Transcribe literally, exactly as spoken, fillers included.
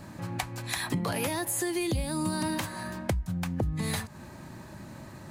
Бояться велела.